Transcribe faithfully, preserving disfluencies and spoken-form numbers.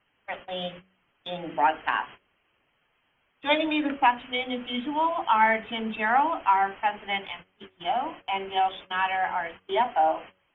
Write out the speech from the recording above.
currently being broadcast. Joining me this afternoon, as usual, are Jim Jarrell, our President and C E O, and Dale Schnatter, our C F O.